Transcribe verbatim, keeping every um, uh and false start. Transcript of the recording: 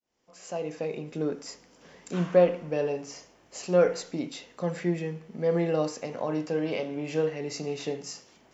Side effects include impaired balance, slurred speech, confusion, memory loss and auditory and visual hallucinations.